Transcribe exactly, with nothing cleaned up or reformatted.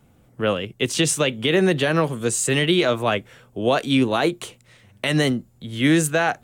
really. It's just like get in the general vicinity of like what you like and then use that